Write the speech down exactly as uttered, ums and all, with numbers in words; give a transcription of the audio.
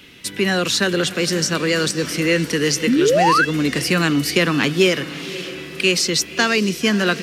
Espina dorsal de los países desarrollados de Occidente, desde que los medios de comunicación anunciaron ayer que se estaba iniciando la